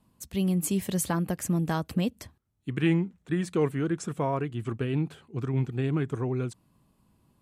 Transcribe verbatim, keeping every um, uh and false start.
Was bringen Sie für das Landtagsmandat mit? Ich bringe dreißig Jahre Führungserfahrung in Verbänden oder Unternehmen in der Rolle als